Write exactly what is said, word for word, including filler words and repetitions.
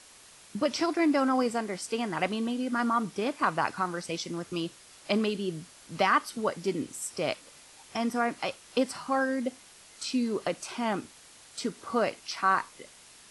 But children don't always understand that. I mean, maybe my mom did have that conversation with me, and maybe that's what didn't stick. And so I, I, it's hard to attempt to put child,